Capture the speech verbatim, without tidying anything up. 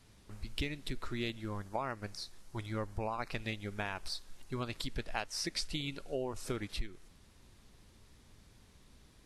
Beginning to create your environments when you are blocking in your maps. You want to keep it at sixteen or thirty-two.